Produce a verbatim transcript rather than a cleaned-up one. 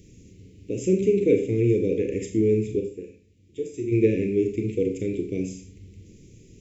But something quite funny about that experience was that just sitting there and waiting for the time to pass,